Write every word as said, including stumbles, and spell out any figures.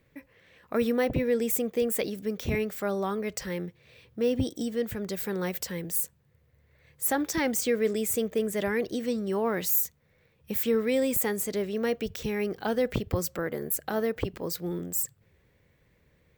Or you might be releasing things that you've been carrying for a longer time, maybe even from different lifetimes. Sometimes you're releasing things that aren't even yours. If you're really sensitive, you might be carrying other people's burdens, other people's wounds.